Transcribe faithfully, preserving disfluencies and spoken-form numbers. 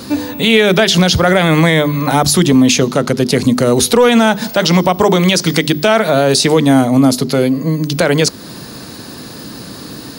И дальше в нашей программе мы обсудим еще, как эта техника устроена. Также мы попробуем несколько гитар. Сегодня у нас тут гитары несколько...